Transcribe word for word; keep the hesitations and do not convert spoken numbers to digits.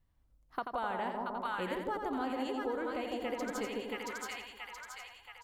அப்பாடா, எதிர்பார்த்த மாதிரியே பொருள் கைக்கு கிடைச்சிருச்சு.